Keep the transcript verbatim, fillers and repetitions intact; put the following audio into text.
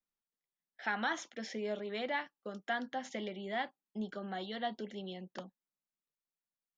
Jamás procedió Rivera con tanta celeridad ni con mayor aturdimiento.